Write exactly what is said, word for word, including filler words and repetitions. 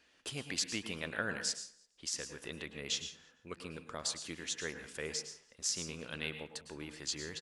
Can't be speaking in earnest, he said with indignation, looking the prosecutor straight in the face and seeming unable to believe his ears.